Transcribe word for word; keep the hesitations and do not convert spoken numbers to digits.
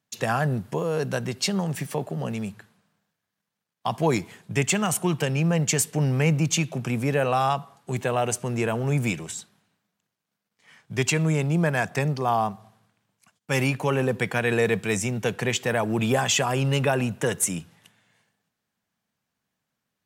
ani, bă, dar de ce nu am fi făcut, mă, nimic? Apoi, de ce n-ascultă nimeni ce spun medicii cu privire la, uite, la răspândirea unui virus? De ce nu e nimeni atent la pericolele pe care le reprezintă creșterea uriașă a inegalității